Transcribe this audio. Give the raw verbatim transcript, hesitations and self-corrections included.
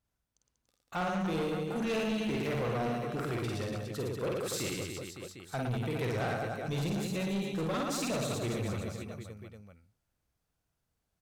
आंबे कुरियानि दैथायहरनाय गोख्रैथिजों जोबोद खुसि। आंनि पेकेजआ मिजिंथिनायनि गोबां सिगां सफैदोंमोन।